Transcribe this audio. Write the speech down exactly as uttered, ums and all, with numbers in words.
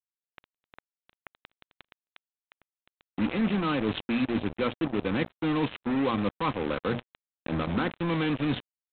The engine idle speed is adjusted with an external screw on the throttle lever, and the maximum engine speed